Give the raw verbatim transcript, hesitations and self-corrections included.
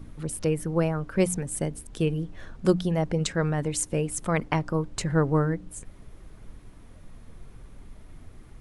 Never stays away on Christmas, said Kitty, looking up into her mother's face for an echo to her words.